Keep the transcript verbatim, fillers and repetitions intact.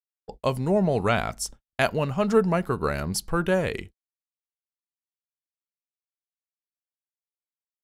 of normal rats at one hundred micrograms per day.